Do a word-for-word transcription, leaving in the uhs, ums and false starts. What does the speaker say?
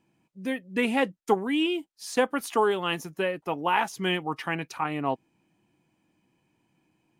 they had three separate storylines that they, at the last minute were trying to tie in all.